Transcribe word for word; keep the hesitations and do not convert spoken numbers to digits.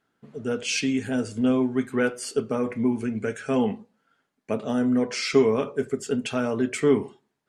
that she has no regrets about moving back home, but I'm not sure if it's entirely true.